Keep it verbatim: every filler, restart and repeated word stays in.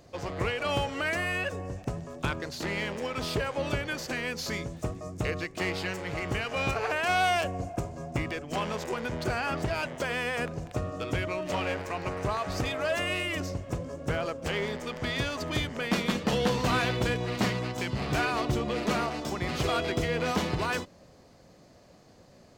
Was a great old man. I can see him with a shovel in his hand. See, education he never had. He did wonders when the times got bad. The little money from the crops he raised barely paid the bills we made. Oh, life had kicked him down to the ground when he tried to get up. Life